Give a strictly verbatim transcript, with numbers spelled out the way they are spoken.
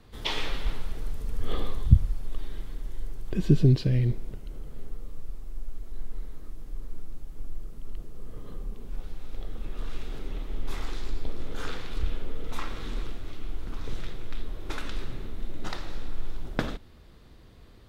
This is insane.